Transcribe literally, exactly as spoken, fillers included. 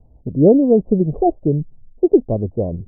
but the only relative in question is his brother John.